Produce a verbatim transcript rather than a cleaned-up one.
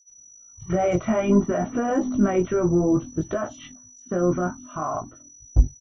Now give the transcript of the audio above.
They attained their first major award, the Dutch Silver Harp.